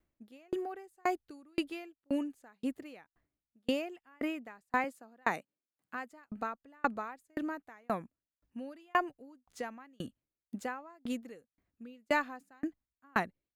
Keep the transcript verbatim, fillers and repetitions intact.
ᱜᱮᱞᱢᱚᱬᱮ ᱥᱟᱭ ᱛᱩᱨᱩᱭ ᱜᱮᱞ ᱯᱩᱱ ᱥᱟᱹᱦᱤᱛ ᱨᱮᱭᱟᱜ ᱜᱮᱞ ᱟᱨᱮ ᱫᱟᱥᱟᱭᱼᱥᱚᱦᱨᱟᱭ ᱟᱡᱟᱜ ᱵᱟᱯᱞᱟ ᱵᱟᱨ ᱥᱮᱨᱢᱟ ᱛᱟᱭᱚᱢ ᱢᱚᱨᱤᱭᱚᱢᱼᱩᱡᱽᱼᱡᱟᱢᱟᱱᱤ ᱡᱟᱣᱟ ᱜᱤᱫᱽᱨᱟᱹ ᱢᱤᱨᱡᱟ ᱦᱟᱥᱟᱱ ᱟᱨ